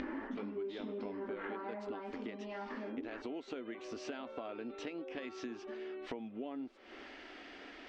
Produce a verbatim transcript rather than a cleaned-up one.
Auckland with the Omicron variant, let's not forget. It has also reached the South Island, ten cases from one